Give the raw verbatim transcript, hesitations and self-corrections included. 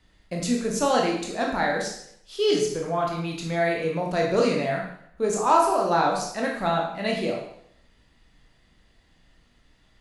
And to consolidate two empires, he's been wanting me to marry a multi-billionaire who is also a louse and a crumb and a heel.